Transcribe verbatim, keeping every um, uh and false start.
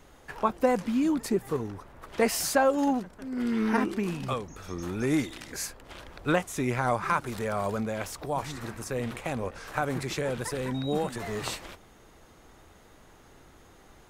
But they're beautiful. They're so happy. Oh, please. Let's see how happy they are when they're squashed into the same kennel, having to share the same water dish.